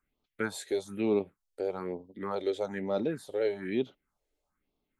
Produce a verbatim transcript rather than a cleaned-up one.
Pues que es duro, pero lo de los animales, revivir.